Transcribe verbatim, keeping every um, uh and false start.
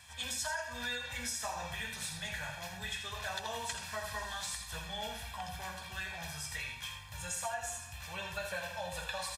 Inside we will install a Bluetooth microphone which will allow the performance to move comfortably on the stage. The size will depend on the customer.